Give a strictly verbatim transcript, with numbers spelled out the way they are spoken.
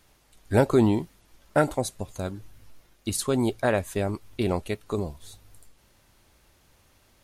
L'inconnu, intransportable, est soigné à la ferme et l'enquête commence.